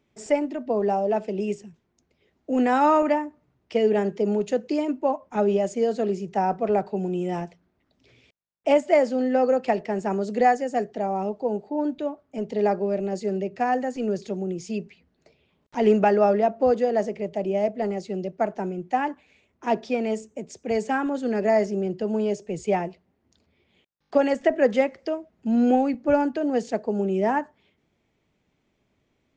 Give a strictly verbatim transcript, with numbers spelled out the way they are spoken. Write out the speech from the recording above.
Centro Poblado La Felisa, una obra que durante mucho tiempo había sido solicitada por la comunidad. Este es un logro que alcanzamos gracias al trabajo conjunto entre la Gobernación de Caldas y nuestro municipio, al invaluable apoyo de la Secretaría de Planeación Departamental, a quienes expresamos un agradecimiento muy especial. Con este proyecto, muy pronto nuestra comunidad